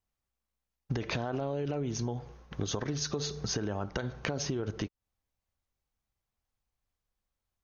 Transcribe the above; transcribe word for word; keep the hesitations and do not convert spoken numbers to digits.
De cada lado del abismo, los riscos se levantan casi verticalmente.